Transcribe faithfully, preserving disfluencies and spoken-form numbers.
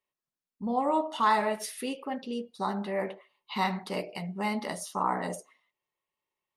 Moro pirates frequently plundered Hamtic and went as far as